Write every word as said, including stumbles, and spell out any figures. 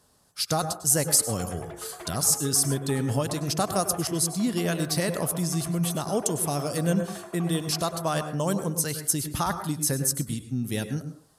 Stadt sechs Euro. Das ist mit dem heutigen Stadtratsbeschluss die Realität, auf die sich Münchner AutofahrerInnen in den stadtweit neunundsechzig Parklizenzgebieten werden